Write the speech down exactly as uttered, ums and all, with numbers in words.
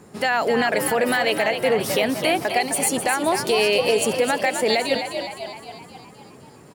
Una reforma de carácter urgente. Acá necesitamos que el sistema carcelario